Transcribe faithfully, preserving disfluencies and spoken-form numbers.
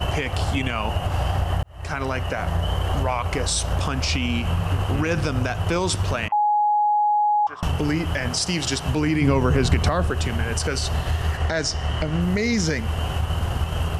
pick, you know, kind of like that raucous, punchy rhythm that Phil's playing. Just bleed, and Steve's just bleeding over his guitar for two minutes because as amazing